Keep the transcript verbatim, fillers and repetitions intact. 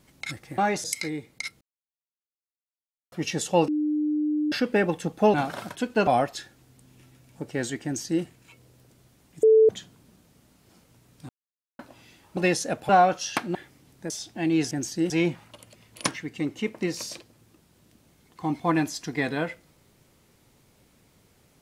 Okay. Nicely, which is holding, should be able to pull. Now, I took that part. Okay, as you can see, it's out. This a pouch. That's and as you can see, which we can keep these components together.